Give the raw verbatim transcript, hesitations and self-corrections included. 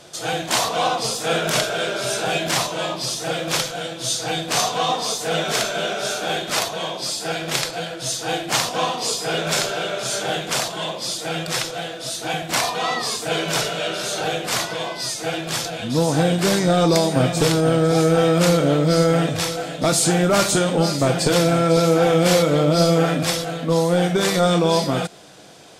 نهیده علامته مسیرت امته نهیده علامته